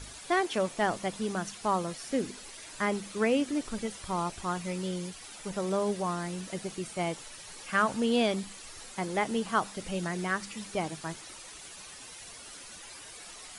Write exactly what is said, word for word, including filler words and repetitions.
Sancho felt that he must follow suit, and gravely put his paw upon her knee, with a low whine, as if he said, "Count me in, and let me help to pay my master's debt if I